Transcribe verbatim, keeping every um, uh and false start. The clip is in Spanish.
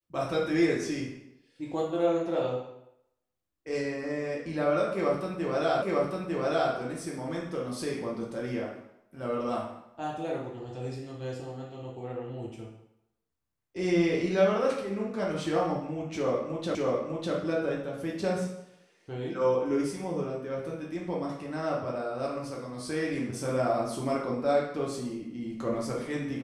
Bastante bien, sí. ¿Y cuánto era la entrada? Eh, y la verdad que bastante barato, que bastante barato. En ese momento no sé cuánto estaría, la verdad. Ah, claro, porque me estás diciendo que en ese momento no cobraron mucho. Eh, y la verdad es que nunca nos llevamos mucho, mucha, mucha plata de estas fechas. Ok. Lo, lo hicimos durante bastante tiempo, más que nada para darnos a conocer y empezar a sumar contactos y, y conocer gente